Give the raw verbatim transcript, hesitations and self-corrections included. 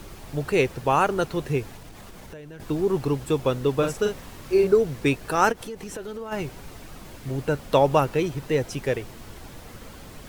मूंखे एतबार नथो थिए त इन टूर ग्रुप जो बंदोबस्त एॾो बेकार कीअं थी सघंदो आहे। मूं त तौबा कई हिते अची करे।